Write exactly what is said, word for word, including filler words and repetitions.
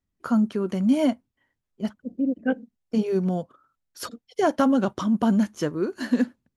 環境でね、やってけるかっていう、もう、そっちで頭がパンパンなっちゃう。